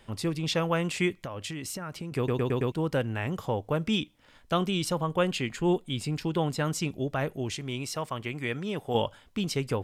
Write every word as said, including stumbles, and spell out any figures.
旧金山湾区导致夏天游游多的南口关闭。当地消防官指出，已经出动将近五百五十名消防人员灭火，并且有